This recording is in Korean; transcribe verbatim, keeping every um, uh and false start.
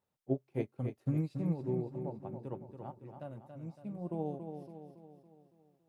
오케이. 그럼 등심으로 한번 만들어 보자. 일단은 등심으로